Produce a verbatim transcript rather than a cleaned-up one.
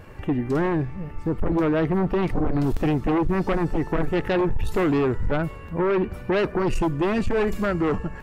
aqui de Goiânia, você pode olhar que não tem no trinta e oito nem quarenta e quatro, que é cara de pistoleiro, tá? Ou, ou é coincidência ou ele que mandou.